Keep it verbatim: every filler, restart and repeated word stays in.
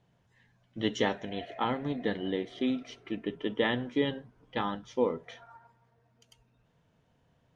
The Japanese army then laid siege to the Tadangian town fort.